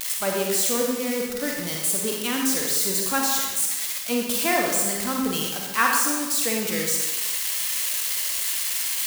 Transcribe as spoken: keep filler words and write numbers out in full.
by the extraordinary pertinence of the answers to his questions, and careless in the company of absolute strangers,